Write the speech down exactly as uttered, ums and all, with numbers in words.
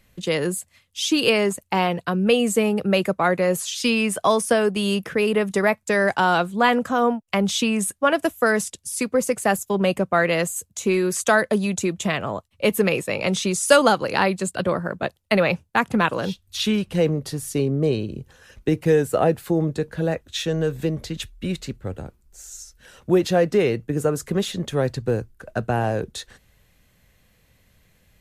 She is an amazing makeup artist. She's also the creative director of Lancome, and she's one of the first super successful makeup artists to start a YouTube channel. It's amazing, and she's so lovely. I just adore her. But anyway, back to Madeline. She came to see me because I'd formed a collection of vintage beauty products, which I did because I was commissioned to write a book about